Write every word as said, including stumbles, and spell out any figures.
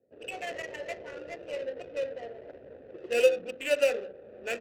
ಗುತ್ತಿಗೆದಾರ